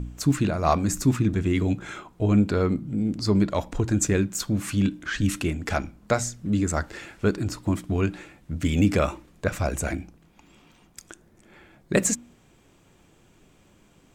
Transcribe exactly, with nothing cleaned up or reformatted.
zu viel Alarm ist, zu viel Bewegung und ähm, somit auch potenziell zu viel schiefgehen kann. Das, wie gesagt, wird in Zukunft wohl weniger der Fall sein. Letztes